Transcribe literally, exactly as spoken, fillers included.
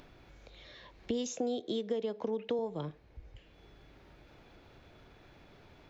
песни игоря крутого.